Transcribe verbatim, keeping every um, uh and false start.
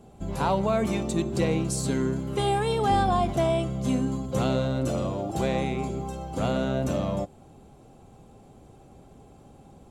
How are you today, sir? Very well, I thank you. Run away, run away.